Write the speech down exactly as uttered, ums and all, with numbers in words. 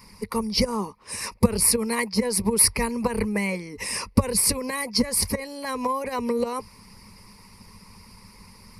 com jo, personatges buscant vermell, personatges fent l'amor amb l'home